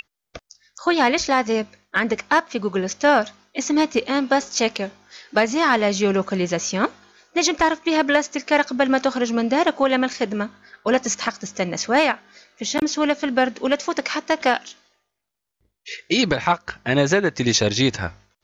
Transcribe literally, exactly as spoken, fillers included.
خويا علاش العذاب؟ عندك اب في جوجل ستور اسمها تي ان باس تشيكر بازي على جيولوكاليزاسيون، نجم تعرف بيها بلاصة الكار قبل ما تخرج من دارك ولا من الخدمة، ولا تستحق تستنى سوايع في الشمس ولا في البرد ولا تفوتك حتى كار. ايه بالحق انا زادت اللي شارجيتها.